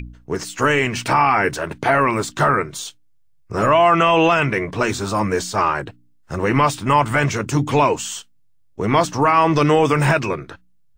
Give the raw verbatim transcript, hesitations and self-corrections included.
with strange tides and perilous currents. There are no landing places on this side, and we must not venture too close. We must round the northern headland,